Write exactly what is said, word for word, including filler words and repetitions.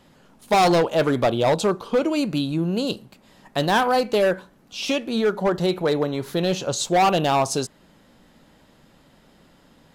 follow everybody else, or could we be unique? And that right there should be your core takeaway when you finish a SWOT analysis.